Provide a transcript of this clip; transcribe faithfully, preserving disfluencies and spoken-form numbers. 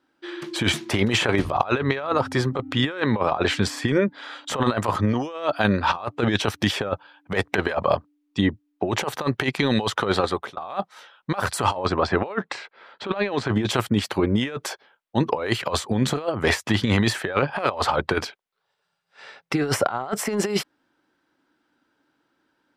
systemischer Rivale mehr nach diesem Papier im moralischen Sinn, sondern einfach nur ein harter wirtschaftlicher Wettbewerber. Die Botschaft an Peking und Moskau ist also klar: Macht zu Hause, was ihr wollt, solange unsere Wirtschaft nicht ruiniert und euch aus unserer westlichen Hemisphäre heraushaltet. Die U S A ziehen sich